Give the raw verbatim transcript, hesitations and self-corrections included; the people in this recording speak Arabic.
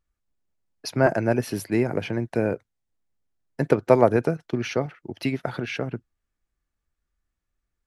اسمها analysis ليه؟ علشان أنت أنت بتطلّع data طول الشهر، وبتيجي في آخر الشهر